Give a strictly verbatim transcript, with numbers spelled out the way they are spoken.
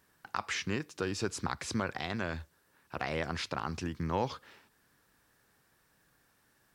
Abschnitt, da ist jetzt maximal eine Reihe an Strand liegen noch.